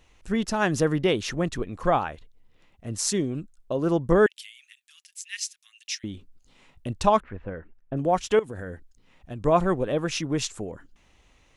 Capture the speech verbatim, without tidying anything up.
Three times every day she went to it and cried. And soon a little bird came and built its nest upon the tree, and talked with her, and watched over her, and brought her whatever she wished for.